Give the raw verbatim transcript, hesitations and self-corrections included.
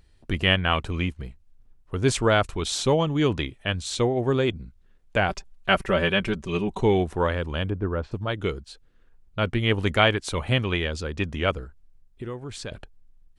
began now to leave me, for this raft was so unwieldy and so overladen that, after I had entered the little cove where I had landed the rest of my goods, not being able to guide it so handily as I did the other, it overset.